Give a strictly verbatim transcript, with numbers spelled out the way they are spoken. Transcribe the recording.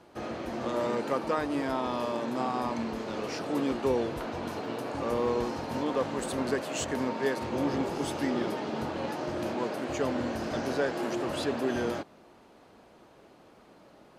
Катание на шхуне Доу, ну, допустим, экзотическое мероприятие, ужин в пустыне. Вот, причем обязательно, чтобы все были